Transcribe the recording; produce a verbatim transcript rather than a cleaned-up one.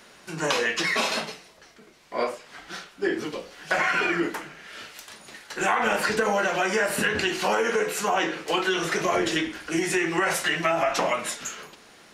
Nee. Was? Nee, super. Gut. Lange hat es gedauert, aber jetzt endlich Folge zwei unseres gewaltigen, riesigen Wrestling-Marathons.